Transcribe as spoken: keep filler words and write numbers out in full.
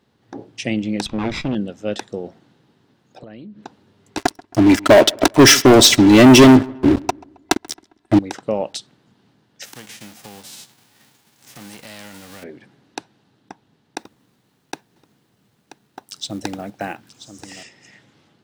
changing its motion in the vertical plane. And we've got a push force from the engine, and we've got friction force from the air and the road. Something like that. Something like